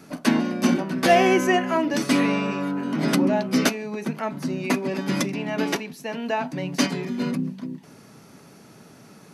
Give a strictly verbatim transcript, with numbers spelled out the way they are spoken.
When I'm blazing on the street, what I do isn't up to you. And if the city never sleeps, then that makes two.